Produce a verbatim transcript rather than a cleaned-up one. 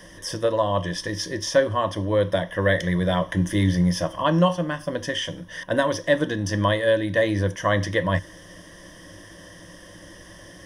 to the largest. It's it's so hard to word that correctly without confusing yourself. I'm not a mathematician, and that was evident in my early days of trying to get my